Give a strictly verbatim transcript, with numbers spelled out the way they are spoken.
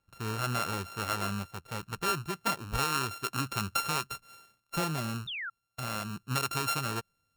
So I'm not really sure how long this will take, but there are different ways that you can take ketamine um, medication or